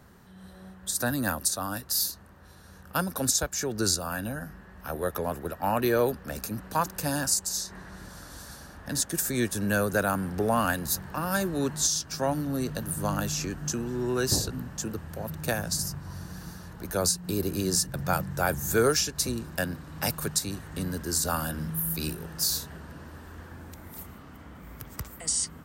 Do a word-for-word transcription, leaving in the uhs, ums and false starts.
standing outside. I'm a conceptual designer. I work a lot with audio, making podcasts. And it's good for you to know that I'm blind. I would strongly advise you to listen to the podcast because it is about diversity and equity in the design fields.